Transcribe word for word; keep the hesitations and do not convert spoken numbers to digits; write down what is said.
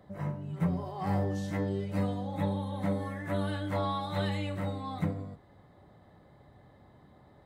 要是有人来问